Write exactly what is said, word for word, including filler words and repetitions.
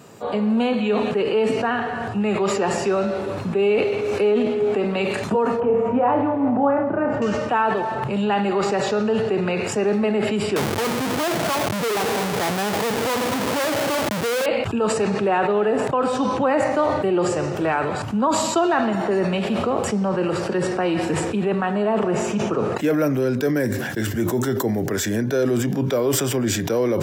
En medio de esta negociación del T-MEC, porque si hay un buen resultado en la negociación del T-MEC, será en beneficio, por supuesto, de la Concanaco, por supuesto, de los empleadores, por supuesto, de los empleados, no solamente de México, sino de los tres países, y de manera recíproca. Y hablando del T-MEC, explicó que como presidenta de los diputados ha solicitado la